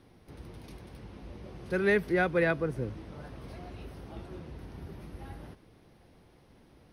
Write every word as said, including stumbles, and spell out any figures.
Sir left यहाँ पर यहाँ पर सर।